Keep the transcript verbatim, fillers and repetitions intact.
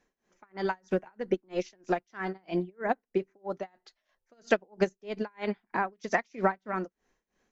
finalized with other big nations like China and Europe before that first of August deadline, uh, which is actually right around the